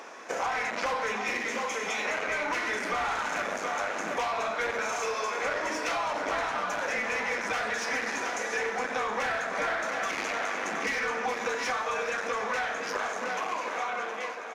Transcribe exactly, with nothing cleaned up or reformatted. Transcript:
I ain't joking, niggas, every week is mine. Fall up in the hood, every star pound. These niggas out here snitching, they with the rap back. Hit them with the chopper, that's the rap trap.